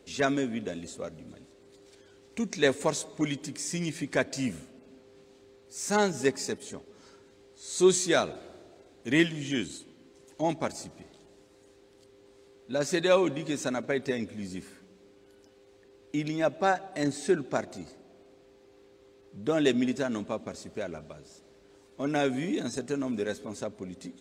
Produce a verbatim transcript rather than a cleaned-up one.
jamais vu dans l'histoire du Mali. Toutes les forces politiques significatives, sans exception, sociales, religieuses, ont participé. La C E D E A O dit que ça n'a pas été inclusif. Il n'y a pas un seul parti dont les militants n'ont pas participé à la base. On a vu un certain nombre de responsables politiques